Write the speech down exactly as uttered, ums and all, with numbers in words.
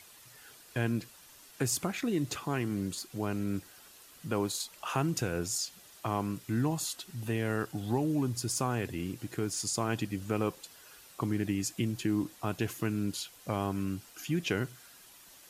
And especially in times when those hunters um, lost their role in society because society developed communities into a different um, future,